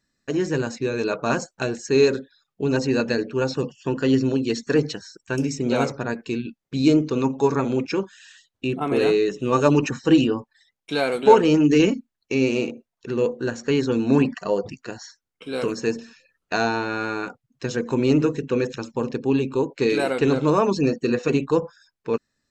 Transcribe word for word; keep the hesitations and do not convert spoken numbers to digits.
calles de la ciudad de La Paz, al ser una ciudad de altura, son, son calles muy estrechas. Están diseñadas Claro. para que el viento no corra mucho y Ah, mira. pues no haga mucho frío. Claro, Por claro, ende, eh, lo- las calles son muy caóticas. claro, Entonces, ah, te recomiendo que tomes transporte público, que, claro, que nos claro. movamos en el teleférico